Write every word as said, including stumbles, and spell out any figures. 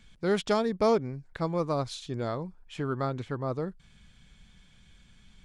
"There's Johnny Bowden come with us, you know," she reminded her mother.